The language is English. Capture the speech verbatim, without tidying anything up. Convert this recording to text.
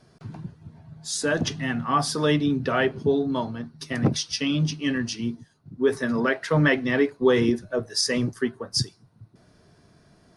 Such an oscillating dipole moment can exchange energy with an electromagnetic wave of the same frequency.